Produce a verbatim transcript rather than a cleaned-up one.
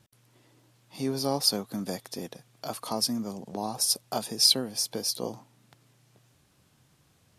He was also convicted of causing the loss of his service pistol.